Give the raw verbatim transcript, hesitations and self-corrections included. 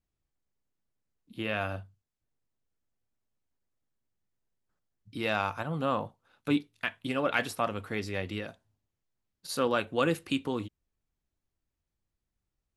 Yeah. Yeah, I don't know. But y- you know what? I just thought of a crazy idea. So like what if people